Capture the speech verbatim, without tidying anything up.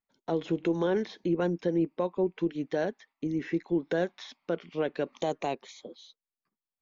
Els otomans hi van tenir poca autoritat i dificultats per recaptar taxes.